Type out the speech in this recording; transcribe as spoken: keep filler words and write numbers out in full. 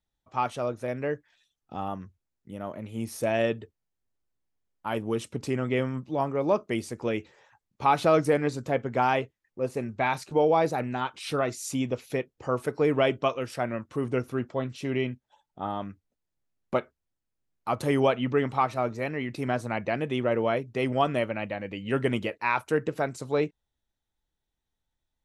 Posh Alexander. Um, you know, and he said, I wish Pitino gave him a longer look, basically. Posh Alexander is the type of guy, listen, basketball-wise, I'm not sure I see the fit perfectly, right? Butler's trying to improve their three-point shooting. Um, but I'll tell you what, you bring in Posh Alexander, your team has an identity right away. Day one, they have an identity. You're going to get after it defensively.